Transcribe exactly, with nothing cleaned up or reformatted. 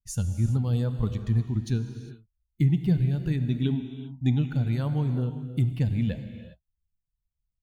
സങ്കീർണമായ പ്രൊജക്റ്റിനെ കുറിച്ച് എനിക്കറിയാത്ത എന്തെങ്കിലും നിങ്ങൾക്കറിയാമോ എന്ന് എനിക്കറിയില്ല.